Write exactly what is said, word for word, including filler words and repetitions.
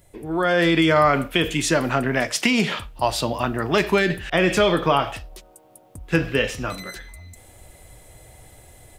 Radeon fifty-seven hundred X T, also under liquid, and it's overclocked to this number.